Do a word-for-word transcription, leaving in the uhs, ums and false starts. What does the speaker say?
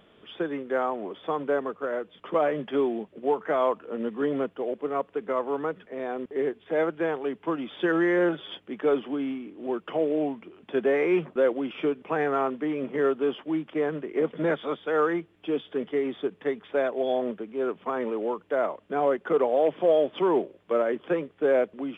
sitting down with some Democrats trying to work out an agreement to open up the government, and it's evidently pretty serious because we were told today that we should plan on being here this weekend if necessary, just in case it takes that long to get it finally worked out. Now, it could all fall through, but I think that we